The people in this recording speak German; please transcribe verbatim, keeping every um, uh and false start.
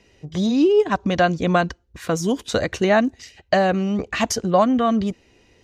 die, hat mir dann jemand versucht zu erklären, ähm, hat London die